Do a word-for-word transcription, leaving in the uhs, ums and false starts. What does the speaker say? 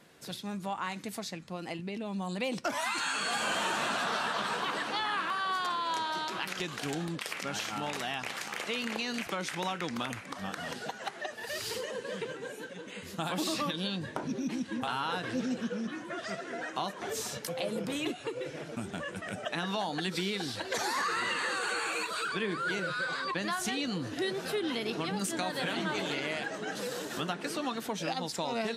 Spørsmålet, hva er egentlig forskjell på en elbil og en vanlig bil? Det er ikke dumt spørsmål, det. Ingen spørsmål er dumme. Forskjellen er at elbil, en vanlig bil, bruker bensin. Nei, hun tuller ikke når den skal frem. Men det er ikke så mange forskjeller som skal til.